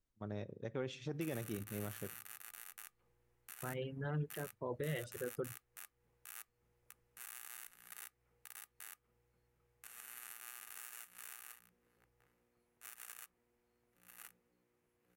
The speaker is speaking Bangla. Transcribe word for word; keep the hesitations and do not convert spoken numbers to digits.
মানে একেবারে শেষের দিকে নাকি এই মাসের? ফাইনালটা কবে সেটা তো